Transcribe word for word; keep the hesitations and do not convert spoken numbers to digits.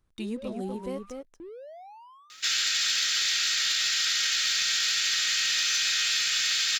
Do you believe, Do you believe it? it?